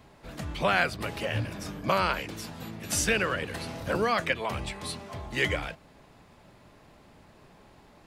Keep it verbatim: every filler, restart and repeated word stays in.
Plasma cannons, mines, incinerators, and rocket launchers. You got